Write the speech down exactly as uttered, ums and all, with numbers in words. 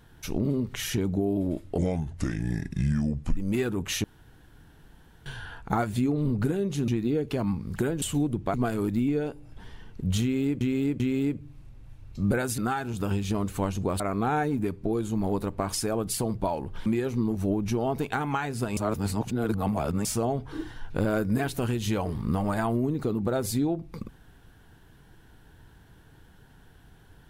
Um que chegou ontem e o primeiro que chegou. Havia um grande, eu diria que é um grande estudo para a maioria de, de, de brasileiros da região de Foz do Iguaçu, Paraná, e depois uma outra parcela de São Paulo. Mesmo no voo de ontem, há mais ainda uh, nesta região. Não é a única no Brasil.